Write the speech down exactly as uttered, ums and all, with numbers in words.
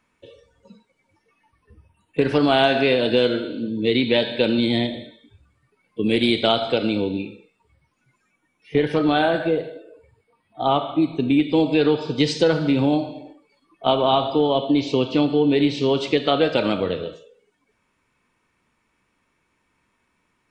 फिर फरमाया कि अगर मेरी बैत करनी है तो मेरी इताअत करनी होगी। फिर फरमाया कि आपकी तबीयतों के रुख जिस तरफ भी हों, अब आपको अपनी सोचों को मेरी सोच के ताबे करना पड़ेगा।